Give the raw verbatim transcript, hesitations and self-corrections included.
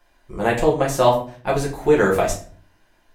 And I told myself I was a quitter if I